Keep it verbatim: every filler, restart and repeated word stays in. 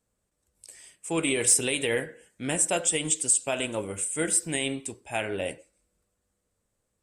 Four years later, Mesta changed the spelling of her first name to Perle.